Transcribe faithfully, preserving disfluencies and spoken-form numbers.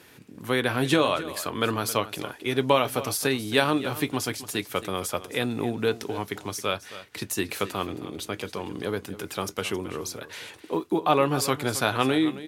vad är det han gör liksom, med de här sakerna? Är det bara för att han säger, han, han fick massa kritik för att han hade satt n-ordet och han fick massa kritik för att han snackat om, jag vet inte, transpersoner och sådär. Och, och alla de här sakerna så här, han har ju